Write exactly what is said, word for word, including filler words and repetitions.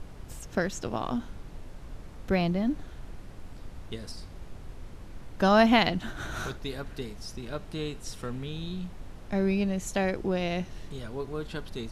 first of all. Brandon? Yes. Go ahead. With the updates. The updates for me... Are we going to start with... Yeah, what, which updates?